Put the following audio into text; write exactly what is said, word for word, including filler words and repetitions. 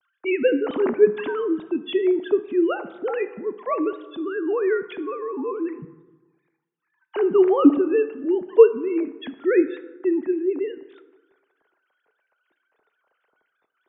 Even the hundred pounds the chain took you last night were promised to my lawyer tomorrow morning. And the want of it will put me to great inconvenience.